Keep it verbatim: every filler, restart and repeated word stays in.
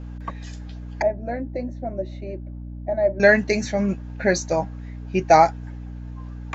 I've learned things from the sheep, and I've learned things from Crystal, he thought.